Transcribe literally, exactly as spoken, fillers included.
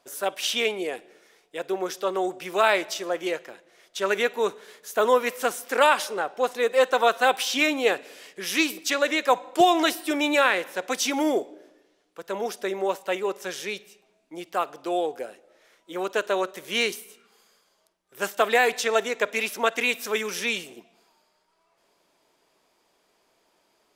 сообщение, я думаю, что оно убивает человека. Человеку становится страшно. После этого сообщения жизнь человека полностью меняется. Почему? Потому что ему остается жить не так долго. И вот эта вот весть заставляет человека пересмотреть свою жизнь.